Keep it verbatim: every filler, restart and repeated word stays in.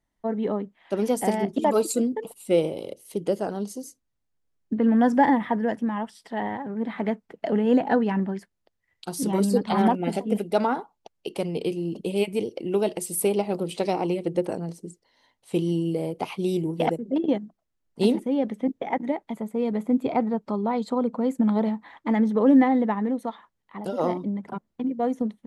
باور بي اي. طب انت آه في استخدمتيه بايثون ابلكيشن. في في الداتا اناليسيس؟ بالمناسبه انا لحد دلوقتي ما اعرفش غير حاجات قليله قوي عن بايثون، اصل يعني ما بايثون انا لما تعمقتش اخدت في فيها. الجامعه كان ال... هي دي اللغه الاساسيه اللي احنا كنا بنشتغل عليها في الداتا اناليسيس، في التحليل هي وكده. اساسيه، ايه. اساسيه بس انت قادره اساسيه بس انت قادره تطلعي شغل كويس من غيرها. انا مش بقول ان انا اللي بعمله صح على اه فكره، اه. انك تتعلمي بايثون